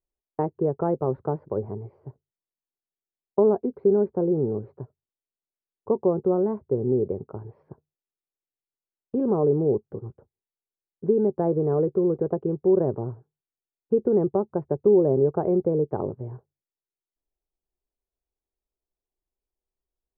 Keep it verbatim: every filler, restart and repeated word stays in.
Äkkiä kaipaus kasvoi hänessä. Olla yksi noista linnuista. Kokoontua lähtöön niiden kanssa. Ilma oli muuttunut. Viime päivinä oli tullut jotakin purevaa. Hitunen pakkasta tuuleen, joka enteili talvea.